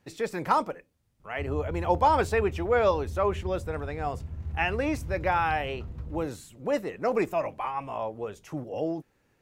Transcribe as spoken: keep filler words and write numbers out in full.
It's just incompetent, right? Who, I mean, Obama, say what you will, is socialist and everything else. At least the guy was with it. Nobody thought Obama was too old.